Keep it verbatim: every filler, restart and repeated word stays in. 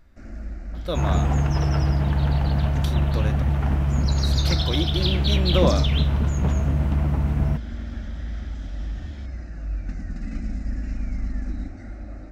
あとはまあ筋トレとか結構イン、インドア。